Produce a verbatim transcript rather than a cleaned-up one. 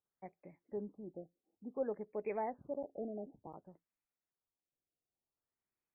Certe, pentite, di quello che poteva essere e non è stato.